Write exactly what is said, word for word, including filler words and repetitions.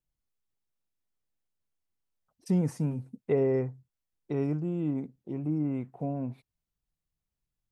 Sim, sim. É, ele, ele com